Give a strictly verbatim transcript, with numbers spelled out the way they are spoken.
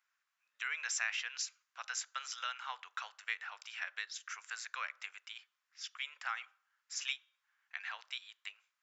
During the sessions, participants learn how to cultivate healthy habits through physical activity, screen time, sleep, and healthy eating.